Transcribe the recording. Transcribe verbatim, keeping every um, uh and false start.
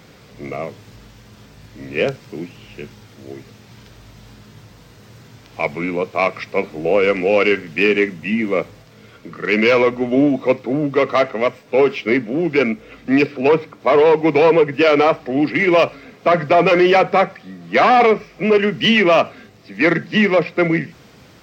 Нас не существует. А было так, что злое море в берег било, гремело глухо, туго, как восточный бубен, неслось к порогу дома, где она служила. Тогда она меня так яростно любила, твердила, что мы